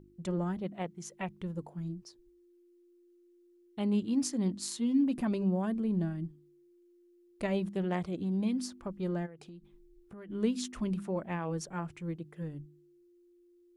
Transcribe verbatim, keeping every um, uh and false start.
delighted at this act of the Queen's, and the incident soon becoming widely known, gave the latter immense popularity for at least twenty-four hours after it occurred.